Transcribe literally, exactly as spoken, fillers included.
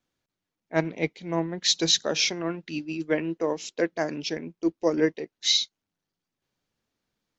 An economics discussion on T V went off the tangent to politics.